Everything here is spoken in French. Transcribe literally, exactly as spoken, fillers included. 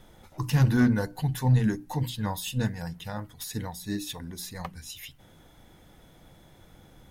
Aucun d'eux n'a contourné le continent sud-américain pour s'élancer sur l'océan Pacifique.